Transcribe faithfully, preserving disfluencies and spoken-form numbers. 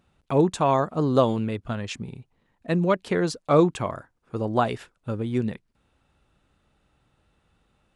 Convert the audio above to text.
Otar alone may punish me, and what cares Otar for the life of a eunuch?